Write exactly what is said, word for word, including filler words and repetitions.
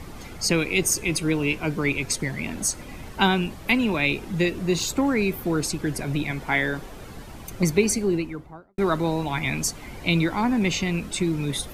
So it's it's really a great experience. Um, anyway, the, the story for Secrets of the Empire is basically that you're part of the Rebel Alliance, and you're on a mission to Mustafar.